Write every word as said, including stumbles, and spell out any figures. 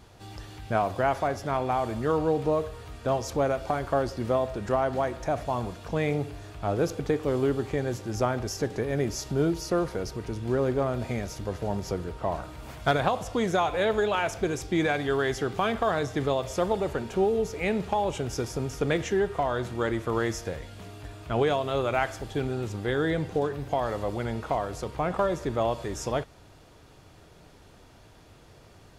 Now, if graphite's not allowed in your rule book, don't sweat it. Pine Car's developed a dry white Teflon with cling. Uh, this particular lubricant is designed to stick to any smooth surface, which is really going to enhance the performance of your car. Now, to help squeeze out every last bit of speed out of your racer, Pine Car has developed several different tools and polishing systems to make sure your car is ready for race day. Now, we all know that axle tuning is a very important part of a winning car, so Pine Car has developed a select